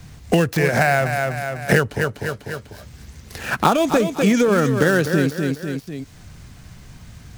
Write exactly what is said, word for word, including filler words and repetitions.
or to or have, have airport. airport. airport. I don't think, I don't think either are embarrassing. embarrassing.